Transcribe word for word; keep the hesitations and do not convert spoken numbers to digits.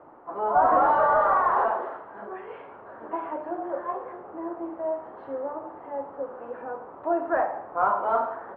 哎，I told you, Nancy said she wants Ted to be her boyfriend. 啊啊！